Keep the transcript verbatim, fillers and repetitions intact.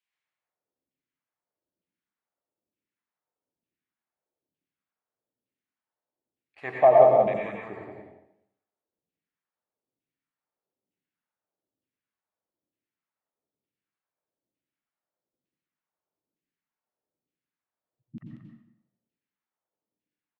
¿Qué pasa con eso?